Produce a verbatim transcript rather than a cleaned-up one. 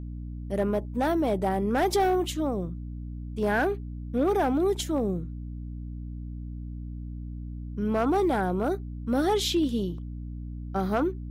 રમતના મેદાનમાં જાઉં છું, ત્યાં હું રમું છું. મમ નામ મહર્ષિ, અહમ